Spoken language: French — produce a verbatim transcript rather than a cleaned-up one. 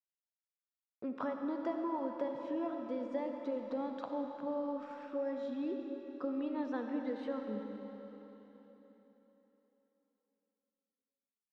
On prête notamment aux taffeurs des actes d'anthropophagie commis dans un but de survie.